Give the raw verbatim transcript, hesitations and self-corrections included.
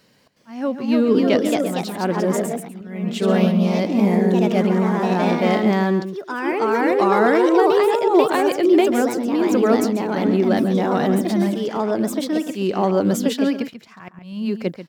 I hope you, you get, get so much out of this. You're enjoying it and getting, getting a lot out of it. And you are, you are, you are. No, I, it, it makes it means the world to me when you let me know. And, and I see all of them, especially like see all of them, especially like if you tag me, you could